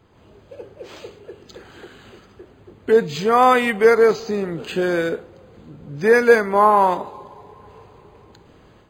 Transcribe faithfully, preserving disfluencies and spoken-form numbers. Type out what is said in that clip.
به جایی برسیم که دل ما